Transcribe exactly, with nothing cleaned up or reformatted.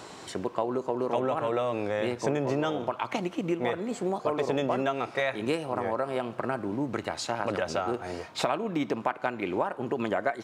sebut kaula-kaula rombongan. Kaula-kaula nggih. Senin Jinang pun akeh niki di luar ini semua kaula. Senin Jinang akeh. Nggih, orang-orang yang pernah dulu berjasa. Berjasa. Selalu ditempatkan di luar untuk menjaga